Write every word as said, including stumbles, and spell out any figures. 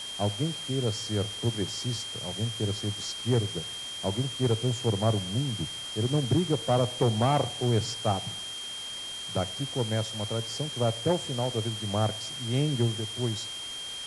alguém queira ser progressista, alguém queira ser de esquerda, alguém queira transformar o mundo, ele não briga para tomar o Estado. Daqui começa uma tradição que vai até o final da vida de Marx e Engels depois,